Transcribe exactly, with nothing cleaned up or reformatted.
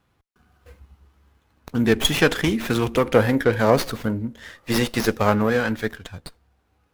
In der Psychiatrie versucht Doktor Henkel herauszufinden, wie sich diese Paranoia entwickelt hat.